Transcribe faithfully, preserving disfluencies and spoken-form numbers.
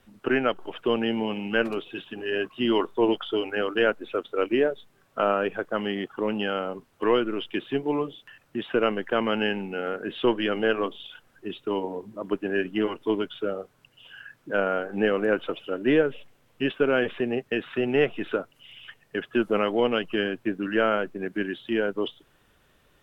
Πριν από αυτόν ήμουν μέλος της Συνεδριακή Ορθόδοξο Νεολαία της Αυστραλίας. Είχα κάνει χρόνια πρόεδρος και σύμβουλος. Ύστερα με κάμανε ισόβια μέλος στο, από την Ενεργή Ορθόδοξα Νεολαία της Αυστραλίας. Ύστερα συνέχισα αυτόν τον αγώνα και τη δουλειά, την υπηρεσία εδώ